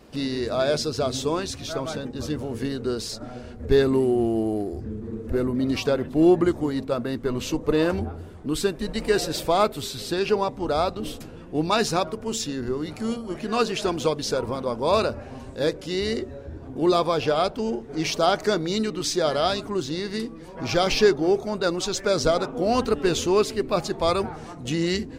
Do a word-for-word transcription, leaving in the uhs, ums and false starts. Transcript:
Que a essas ações que estão sendo desenvolvidas pelo, pelo Ministério Público e também pelo Supremo, no sentido de que esses fatos sejam apurados o mais rápido possível. E que o, o que nós estamos observando agora é que o Lava Jato está a caminho do Ceará, inclusive já chegou com denúncias pesadas contra pessoas que participaram de